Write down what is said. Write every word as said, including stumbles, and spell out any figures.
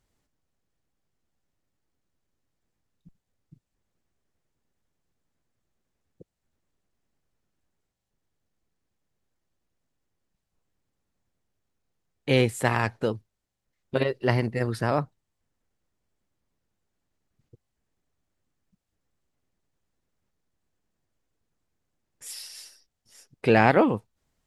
Exacto. Pues, la gente abusaba. S- Claro.